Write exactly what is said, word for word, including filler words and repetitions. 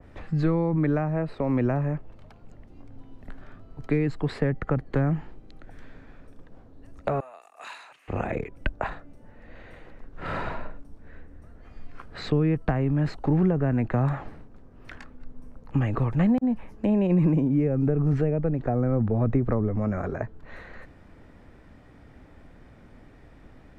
जो मिला है सो मिला है। ओके, इसको सेट करते हैं। राइट, सो ये टाइम है स्क्रू लगाने का। माय गॉड, नहीं नहीं नहीं नहीं नहीं नहीं ये अंदर घुसेगा तो निकालने में बहुत ही प्रॉब्लम होने वाला है।